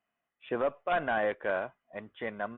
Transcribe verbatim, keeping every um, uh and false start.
Shivappa Nayaka and Chennamma